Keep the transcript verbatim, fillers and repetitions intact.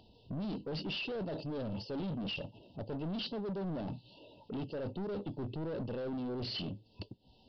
Ні, ось іще одна книга, солідніша, академічне видання «Література і культура Древньої Русі».